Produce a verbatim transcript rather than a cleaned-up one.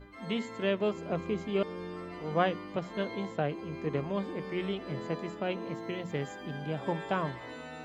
This travels aficionados provide personal insight into the most appealing and satisfying experiences in their hometown.